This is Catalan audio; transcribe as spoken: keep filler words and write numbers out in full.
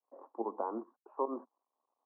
portants són